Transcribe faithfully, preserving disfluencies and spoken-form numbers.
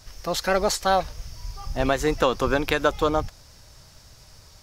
Então os caras gostavam. É, mas então, eu tô vendo que é da tua natureza.